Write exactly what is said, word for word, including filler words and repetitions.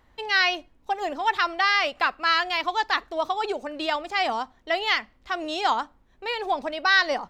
ยังไงคนอื่นเขาก็ทำได้กลับมาไงเขาก็กักตัวเขาก็อยู่คนเดียวไม่ใช่เหรอแล้วเนี่ยทำงี้เหรอไม่เป็นห่วงคนในบ้านเลยเหรอ